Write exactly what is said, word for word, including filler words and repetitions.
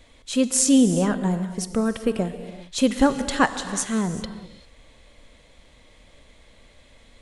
She had seen the outline of his broad figure. She had felt the touch of his hand.